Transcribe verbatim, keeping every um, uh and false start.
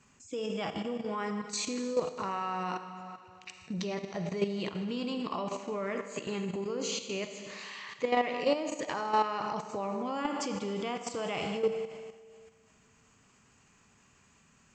say that you want to uh, get the meaning of words in Google Sheets, there is uh, a formula to do that, so that you